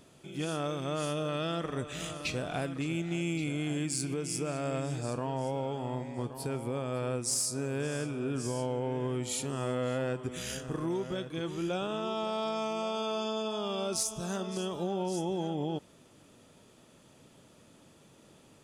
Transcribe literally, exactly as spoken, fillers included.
گر که علی نیز به زهرا متوسل باشد، رو به قبله است همه او